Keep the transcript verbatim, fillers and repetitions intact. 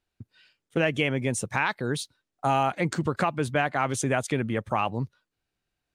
for that game against the Packers. Uh, and Cooper Kupp is back. Obviously, that's going to be a problem.